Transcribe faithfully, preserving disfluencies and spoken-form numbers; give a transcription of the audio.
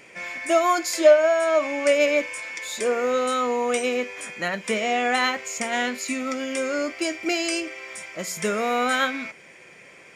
Don't show it, show it. That there are times you look at me as though I'm